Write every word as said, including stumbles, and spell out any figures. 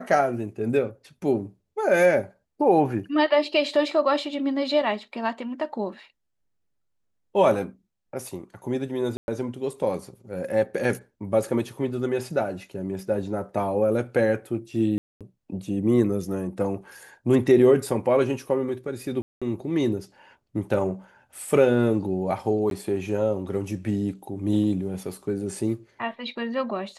casa, entendeu? Tipo, é, couve. Uma das questões que eu gosto de Minas Gerais, porque lá tem muita couve. Olha, assim, a comida de Minas Gerais é muito gostosa. É, é- é basicamente a comida da minha cidade, que é a minha cidade natal, ela é perto de, de Minas, né? Então, no interior de São Paulo, a gente come muito parecido com, com Minas. Então, frango, arroz, feijão, grão de bico, milho, essas coisas assim. Essas coisas eu gosto.